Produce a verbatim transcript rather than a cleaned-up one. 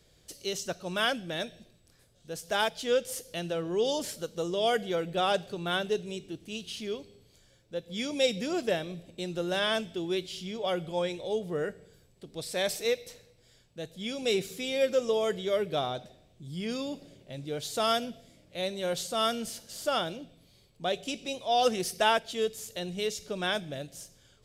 is the commandment, the statutes, and the rules that the Lord your God commanded me to teach you, that you may do them in the land to which you are going over to possess it, that you may fear the Lord your God, you and your son and your son's son, by keeping all his statutes and his commandments,